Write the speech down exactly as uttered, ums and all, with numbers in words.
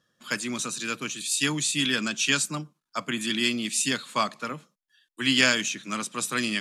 Необходимо сосредоточить все усилия на честном определении всех факторов, влияющих на распространение